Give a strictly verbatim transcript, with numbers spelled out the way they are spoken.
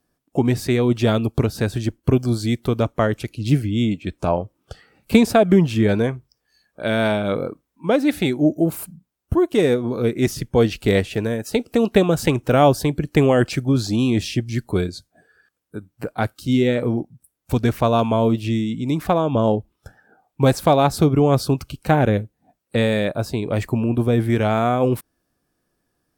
comecei a odiar no processo de produzir toda a parte aqui de vídeo e tal. Quem sabe um dia, né? Uh, mas enfim, o, o, por que esse podcast, né? Sempre tem um tema central, sempre tem um artigozinho, esse tipo de coisa. Aqui é poder falar mal de... E nem falar mal, mas falar sobre um assunto que, cara, é, assim, acho que o mundo vai virar um